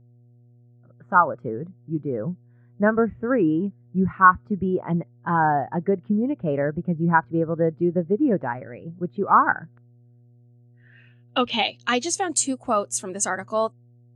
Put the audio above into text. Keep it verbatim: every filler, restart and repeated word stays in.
solitude. You do. Number three, you have to be an uh, a good communicator because you have to be able to do the video diary, which you are. Okay, I just found two quotes from this article